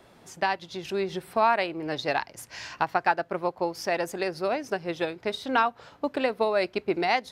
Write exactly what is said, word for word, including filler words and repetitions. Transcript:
cidade de Juiz de Fora, em Minas Gerais. A facada provocou sérias lesões na região intestinal, o que levou a equipe médica